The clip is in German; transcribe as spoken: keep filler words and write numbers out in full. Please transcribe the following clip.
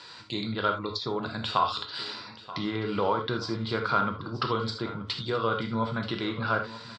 gegen die Revolution entfacht. Die Leute sind ja keine blutrünstigen Tiere, die nur auf eine Gelegenheit